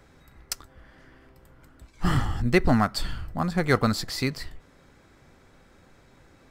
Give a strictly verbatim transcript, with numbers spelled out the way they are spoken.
Diplomat. When the heck you're gonna succeed?